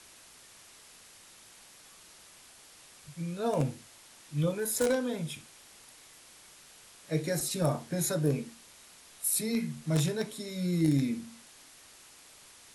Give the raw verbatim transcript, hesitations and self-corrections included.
Não, não necessariamente. É que assim, ó, pensa bem. Se imagina que